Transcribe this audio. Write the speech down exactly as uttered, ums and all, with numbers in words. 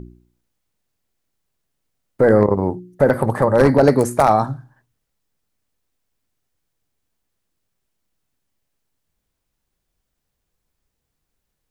Pero, pero como que a uno igual le gustaba.